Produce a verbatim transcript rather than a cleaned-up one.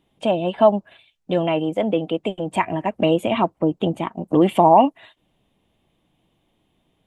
trẻ hay không. Điều này thì dẫn đến cái tình trạng là các bé sẽ học với tình trạng đối phó.